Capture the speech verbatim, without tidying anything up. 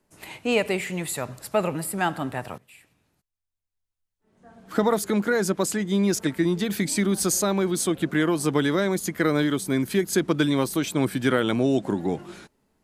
И это еще не все. С подробностями Антон Петрович. В Хабаровском крае за последние несколько недель фиксируется самый высокий прирост заболеваемости коронавирусной инфекцией по Дальневосточному федеральному округу.